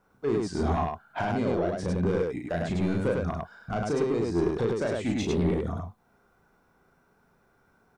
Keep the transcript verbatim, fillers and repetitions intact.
辈子哈还没有完成的感情缘分哈，那这一辈子会再续前缘哈。